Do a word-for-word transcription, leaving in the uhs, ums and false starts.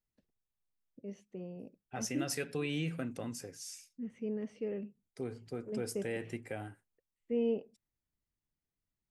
Este, Así así, nació tu hijo, entonces, así nació el, tu, tu, la tu estética. estética. Sí,